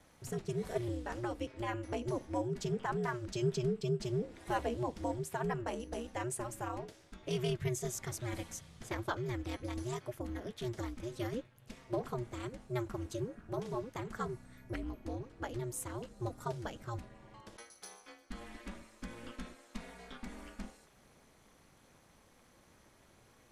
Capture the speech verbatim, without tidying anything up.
Số chín khởi hình bản đồ Việt Nam bảy một bốn chín tám năm chín chín chín chín và bảy một bốn sáu năm bảy bảy tám sáu sáu. Evie Princess Cosmetics, sản phẩm làm đẹp làn da của phụ nữ trên toàn thế giới. bốn không tám năm không chín bốn bốn tám không, bảy một bốn bảy năm sáu một không bảy không.